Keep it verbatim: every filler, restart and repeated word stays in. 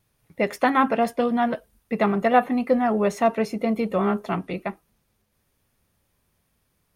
Peaks täna pärastlõunal pidama telefonikõne U S A presidendi Donald Trumpiga.